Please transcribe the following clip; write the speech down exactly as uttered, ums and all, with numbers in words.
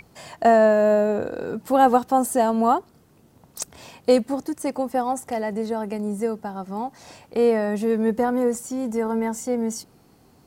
euh, pour avoir pensé à moi et pour toutes ces conférences qu'elle a déjà organisées auparavant. Et euh, je me permets aussi de remercier monsieur